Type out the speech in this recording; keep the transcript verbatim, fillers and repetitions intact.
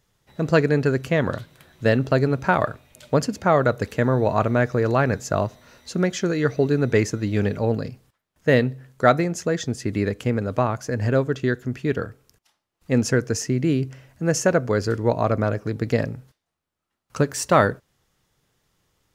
and plug it into the camera. Then plug in the power. Once it's powered up, the camera will automatically align itself, so make sure that you're holding the base of the unit only. Then, grab the installation C D that came in the box and head over to your computer. Insert the C D, and the setup wizard will automatically begin. Click Start,